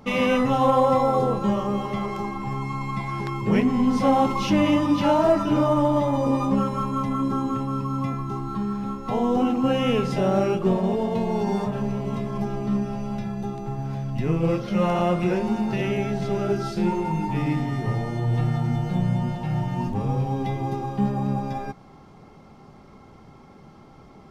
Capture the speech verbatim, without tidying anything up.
Winds of change are blowing, old ways are going. Your traveling days will soon be over.